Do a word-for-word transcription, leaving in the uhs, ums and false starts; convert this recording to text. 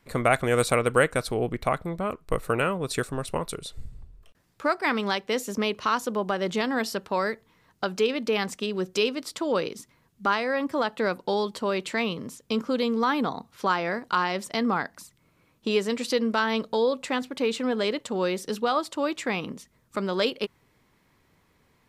Come back on the other side of the break. That's what we'll be talking about. But for now, let's hear from our sponsors. Programming like this is made possible by the generous support of David Dansky with David's Toys, buyer and collector of old toy trains, including Lionel, Flyer, Ives, and Marks. He is interested in buying old transportation-related toys as well as toy trains from the late eighties.